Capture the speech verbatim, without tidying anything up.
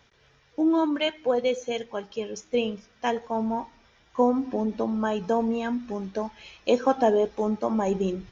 Un nombre puede ser cualquier string, tal como com punto my domain punto e j b punto my bin.